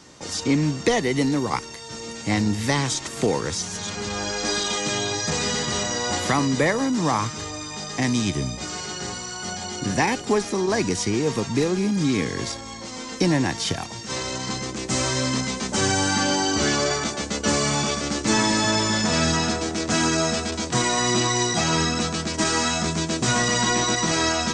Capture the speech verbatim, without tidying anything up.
embedded in the rock, and vast forests. From barren rock, an Eden. That was the legacy of a billion years, in a nutshell.